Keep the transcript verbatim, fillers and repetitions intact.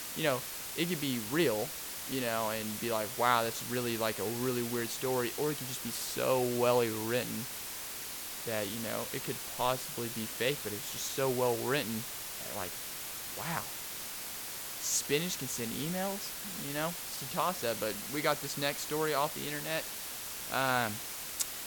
you know, it could be real, you know, and be like, wow, that's really like a really weird story, or it could just be so well written that, you know, it could possibly be fake, but it's just so well written that, like, wow, spinach can send emails, you know, it's a toss-up. But we got this next story off the internet. Um,